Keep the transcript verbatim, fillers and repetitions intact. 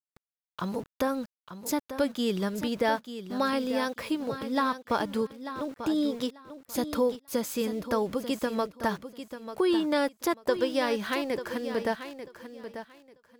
ꯑꯃꯨꯛꯇꯪ ꯆꯠꯄꯒꯤ ꯂꯝꯕꯤꯗ ꯃꯥꯏꯜ ꯌꯥꯡꯈꯩꯃꯨꯛ ꯂꯥꯞꯄ ꯑꯗꯨ ꯅꯨꯡꯇꯤꯒꯤ ꯆꯠꯊꯣꯛ ꯆꯠꯁꯤꯟ ꯇꯧꯕꯒꯤꯗꯃꯛꯇ ꯀꯨꯏꯅ ꯆꯠꯇꯕ ꯌꯥꯏ ꯍꯥꯏꯅ ꯈꯟꯕꯗ